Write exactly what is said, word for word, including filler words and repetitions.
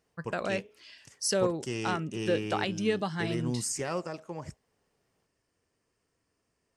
work that way. Porque, So porque um, the, the idea el, el behind enunciado tal como